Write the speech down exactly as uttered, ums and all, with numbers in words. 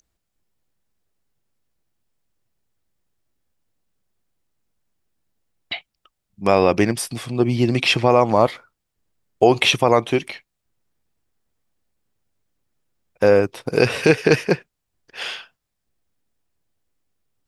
Valla benim sınıfımda bir yirmi kişi falan var. on kişi falan Türk. Evet.